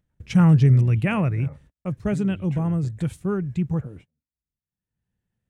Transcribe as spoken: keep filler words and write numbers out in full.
challenging the legality of President Obama's deferred deportation.